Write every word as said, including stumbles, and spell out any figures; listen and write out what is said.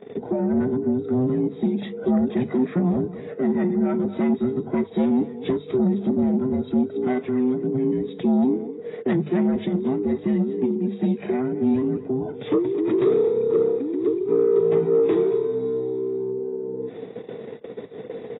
and speech, don't take control, and having not answers the question, just to list a random this week's battery of the winners team, and catches on this is B B C Caribbean Report.